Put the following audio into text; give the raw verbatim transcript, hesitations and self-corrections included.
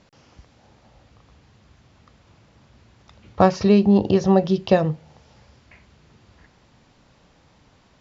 последний из могикян